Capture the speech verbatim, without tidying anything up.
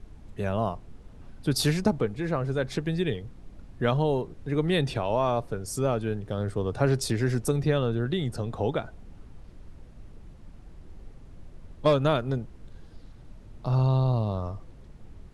扁了，就其实它本质上是在吃冰激凌，然后这个面条啊、粉丝啊，就是你刚才说的，它是其实是增添了就是另一层口感。哦，那那啊，